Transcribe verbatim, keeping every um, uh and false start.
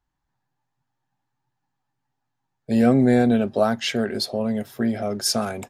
A young man in a black shirt is holding a free hug sign.